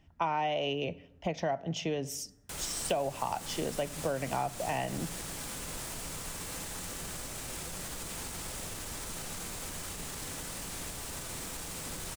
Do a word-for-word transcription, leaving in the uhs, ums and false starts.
I picked her up and she was so hot. She was like burning up, and